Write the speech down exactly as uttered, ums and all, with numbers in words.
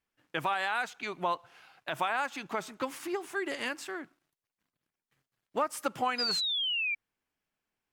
If I ask you, well, if I ask you a question, go feel free to answer it. What's the point of this?